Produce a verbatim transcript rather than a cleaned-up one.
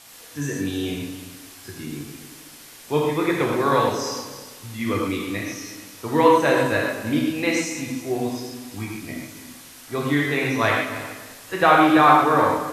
What does it mean to be? Well, if you look at the world's view of meekness, the world says that meekness equals weakness. You'll hear things like, it's a dog-eat-dog world.